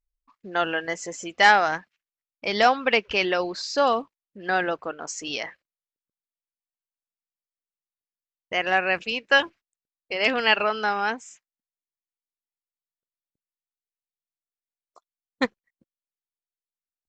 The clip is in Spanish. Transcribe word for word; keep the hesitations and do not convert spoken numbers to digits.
no lo necesitaba. El hombre que lo usó no lo conocía. Te lo repito. ¿Querés una ronda más?